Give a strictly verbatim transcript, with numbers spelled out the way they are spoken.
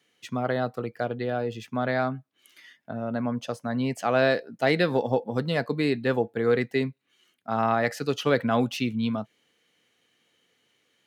Ježišmarja, tolik kardia, Ježišmarja, nemám čas na nic, ale tady jde o, hodně jakoby jde o priority a jak se to člověk naučí vnímat.